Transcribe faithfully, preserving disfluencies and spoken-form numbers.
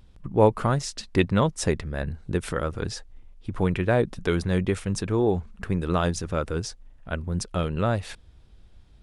But while Christ did not say to men, live for others, he pointed out that there was no difference at all between the lives of others and one's own life.